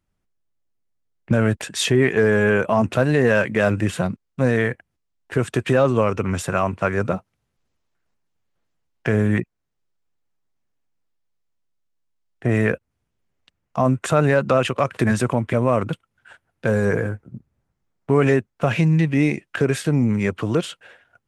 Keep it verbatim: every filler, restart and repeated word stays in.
Evet, şey e, Antalya'ya geldiysen e, köfte piyaz vardır mesela Antalya'da. E, e, Antalya daha çok Akdeniz'de komple vardır. E, Böyle tahinli bir karışım yapılır.